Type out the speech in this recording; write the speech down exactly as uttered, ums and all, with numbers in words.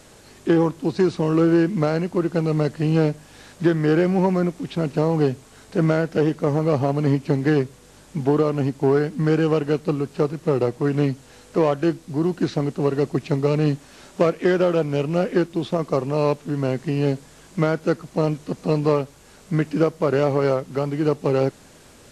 ये हुण तुसीं सुन लो भी मैं नहीं कुछ कहंदा, मैं कही है जे मेरे मूँहों मैनूं पुछना चाहोगे तो मैं तो यही कहांगा हम नहीं चंगे बुरा नहीं कोई, मेरे वर्गा तो लुच्चा तो भैड़ा कोई नहीं, तुहाडे गुरु की संगत वर्गा कोई चंगा नहीं। पर यह जिहड़ा निर्णय ये तुसां करना आप भी मैं की है, मैं तो एक पंज तत्तां दा मिट्टी का भरिया होया गंदगी का भरिया